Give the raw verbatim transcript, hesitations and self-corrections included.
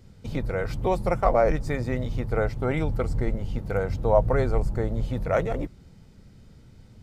Нехитрая, что страховая лицензия нехитрая, что риэлторская нехитрая, что апрейзерская нехитрая. Они, они